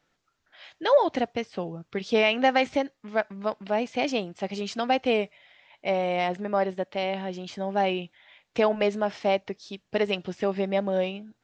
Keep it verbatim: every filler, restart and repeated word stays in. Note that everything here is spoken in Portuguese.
Não outra pessoa, porque ainda vai ser, va- va- vai ser a gente, só que a gente não vai ter é, as memórias da Terra, a gente não vai ter o mesmo afeto que, por exemplo, se eu ver minha mãe,